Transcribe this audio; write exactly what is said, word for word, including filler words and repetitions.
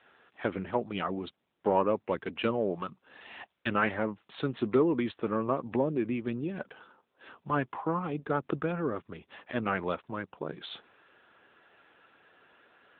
heaven help me, I was brought up like a gentlewoman, and I have sensibilities that are not blunted even yet. My pride got the better of me, and I left my place.